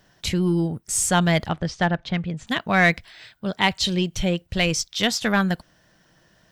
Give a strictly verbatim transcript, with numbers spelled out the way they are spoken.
two summit of the Startup Champions Network will actually take place just around the